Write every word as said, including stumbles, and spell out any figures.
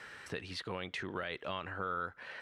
that he's going to write on her